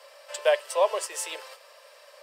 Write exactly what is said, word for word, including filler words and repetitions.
Back. It's a lot more C C.